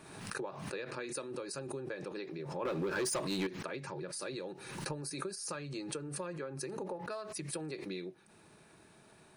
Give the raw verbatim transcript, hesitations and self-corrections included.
佢話第一批針對新冠病毒嘅疫苗可能會喺十二月底投入使用，同時佢誓言盡快讓整個國家接種疫苗。